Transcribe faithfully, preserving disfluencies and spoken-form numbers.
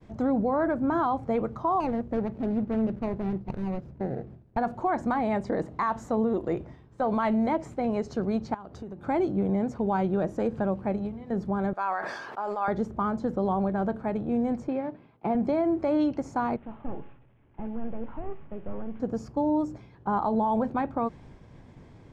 Through word of mouth, they would call and say, well, can you bring the program to our school? And of course, my answer is absolutely. So my next thing is to reach out to the credit unions. Hawaii U S A Federal Credit Union is one of our uh, largest sponsors, along with other credit unions here. And then they decide to host. And when they host, they go into the schools uh, along with my program.